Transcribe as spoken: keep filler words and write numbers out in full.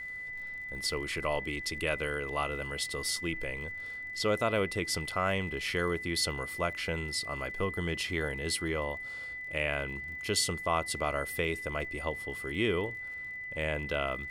And so we should all be together. A lot of them are still sleeping. So I thought I would take some time to share with you some reflections on my pilgrimage here in Israel and just some thoughts about our faith that might be helpful for you. And um,